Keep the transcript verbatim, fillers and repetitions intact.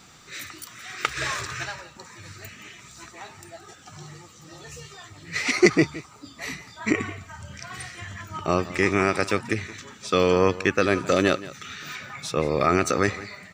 Oke mga kacoki, so kita lang tahu nya, so angat sampai.